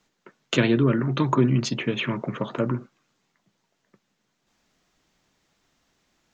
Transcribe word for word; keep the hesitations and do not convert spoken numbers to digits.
Cariado a longtemps connu une situation inconfortable.